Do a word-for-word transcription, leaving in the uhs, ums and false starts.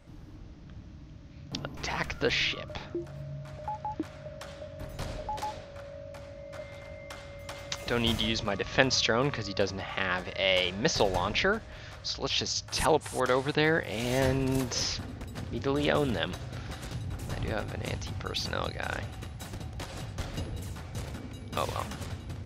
Attack the ship. Don't need to use my defense drone because he doesn't have a missile launcher. So let's just teleport over there and immediately own them. I do have an anti-personnel guy. Oh well.